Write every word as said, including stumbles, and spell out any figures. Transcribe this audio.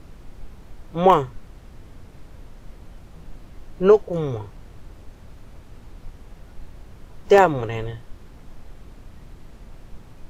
Moi. No comme moi. T'es à mon aîné.